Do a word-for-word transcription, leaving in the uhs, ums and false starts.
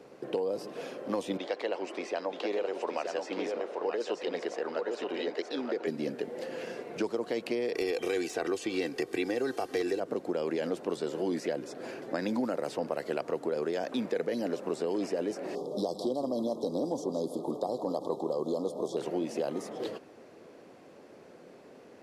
Todas nos indica que la justicia no quiere reformarse a sí misma, por eso tiene que ser una constituyente independiente. Yo creo que hay que eh, revisar lo siguiente. Primero, el papel de la Procuraduría en los procesos judiciales. No hay ninguna razón para que la Procuraduría intervenga en los procesos judiciales, y aquí en Armenia tenemos una dificultad con la Procuraduría en los procesos judiciales.